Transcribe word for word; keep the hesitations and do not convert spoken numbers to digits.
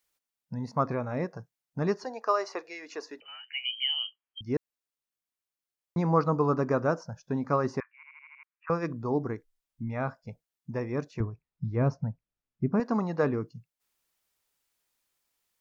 Но, несмотря на это, на лице Николая Сергеевича светилось. По ним можно было догадаться, что Николай Сергеевич человек добрый, мягкий, доверчивый, ясный и поэтому недалекий.